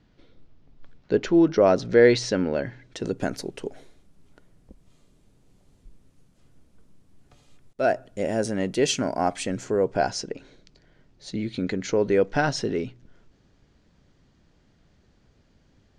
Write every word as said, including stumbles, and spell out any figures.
The tool draws very similar to the pencil tool, but it has an additional option for opacity. So you can control the opacity